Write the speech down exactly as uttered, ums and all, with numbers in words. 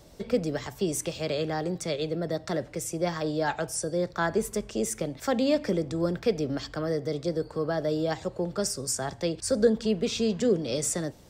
kadib xafiiska xeer ilaalinta ciidamada qalabka sida ayaa codsaday qaadista kiiskan fadhiyo kala duwan kadib maxkamadda darajada koobaad ayaa xukun ka soo saartay soddonkii bishii Juun ee sanad